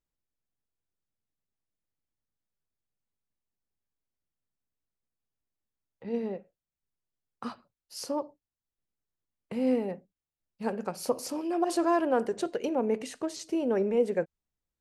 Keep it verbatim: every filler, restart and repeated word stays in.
ええ。あ、そ、ええ。いや、なんかそ、そんな場所があるなんて、ちょっと今メキシコシティのイメージが